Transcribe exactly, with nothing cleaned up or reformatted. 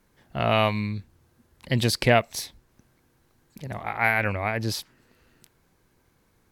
um, and just kept, you know, I, I don't know. I just,